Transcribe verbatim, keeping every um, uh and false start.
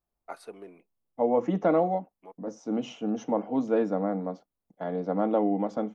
احسن مني. هو في تنوع، بس مش مش ملحوظ زي زمان مثلا. يعني زمان لو مثلا